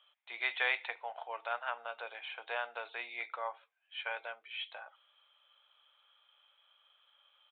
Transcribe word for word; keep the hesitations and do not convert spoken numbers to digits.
دیگه جایی تکون خوردن هم نداره، شده اندازه یه گاو، شایدم بیشتر.